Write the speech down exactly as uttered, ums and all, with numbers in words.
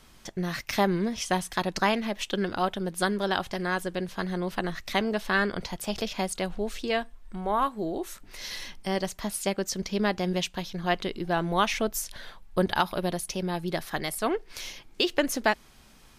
nach Kremmen. Ich saß gerade dreieinhalb Stunden im Auto mit Sonnenbrille auf der Nase, bin von Hannover nach Kremmen gefahren und tatsächlich heißt der Hof hier Moorhof. Äh, das passt sehr gut zum Thema, denn wir sprechen heute über Moorschutz und auch über das Thema Wiedervernässung. Ich bin zu